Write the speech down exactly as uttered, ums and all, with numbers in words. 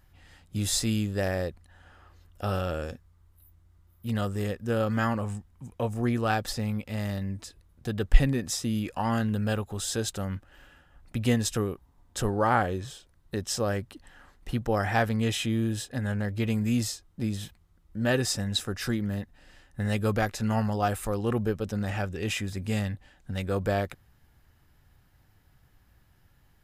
You see that, uh, you know, the the amount of of relapsing and the dependency on the medical system begins to to rise. It's like people are having issues, and then they're getting these these medicines for treatment, and they go back to normal life for a little bit, but then they have the issues again, and they go back